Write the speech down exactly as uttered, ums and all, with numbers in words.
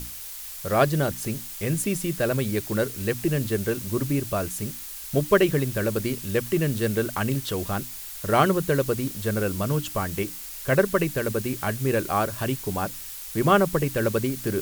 Rajnath Singh, NCC தலைமை இயக்குநர் lieutenant general Gurbir பால் சிங், முப்படைகளின் தளபதி லெப்டினன்ட் ஜெனரல் அனில் சௌஹான், ராணுவத் தளபதி ஜெனரல் மனோஜ் பாண்டே, கடற்படை தளபதி அட்மிரல் ஆர் ஹரிகுமார், விமானப்படை தளபதி திரு